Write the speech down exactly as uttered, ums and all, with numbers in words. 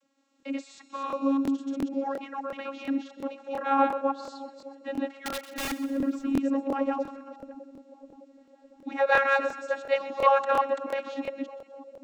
exposed to more information twenty-four hours than if your exam receives a whiteout. We have access to daily log information